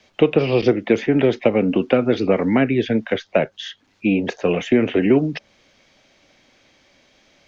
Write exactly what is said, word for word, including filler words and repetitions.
Totes les habitacions estaven dotades d'armaris encastats i instal·lacions de llums.